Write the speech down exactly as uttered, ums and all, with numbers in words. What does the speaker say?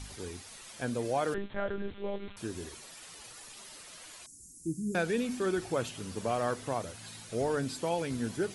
and the watering pattern is well distributed. If you have any further questions about our products or installing your drip